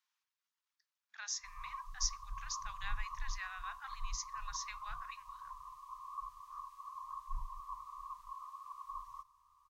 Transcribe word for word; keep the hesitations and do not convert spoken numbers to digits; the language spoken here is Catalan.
Recentment ha sigut restaurada i traslladada a l'inici de la seua avinguda.